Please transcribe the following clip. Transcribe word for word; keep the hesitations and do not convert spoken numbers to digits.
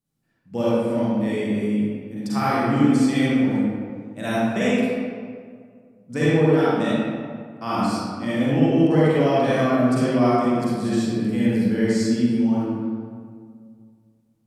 But from a entire human standpoint, and I think they were not met, honestly. And we'll, we'll break it all down and tell you why I think this position, again, is a very seedy one.